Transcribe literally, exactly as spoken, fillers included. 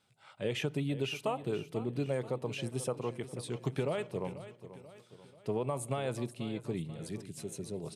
А якщо ти їдеш в Штати, то людина, яка там шістдесят років працює копірайтером, то вона знає, звідки її коріння, звідки це, це взялося.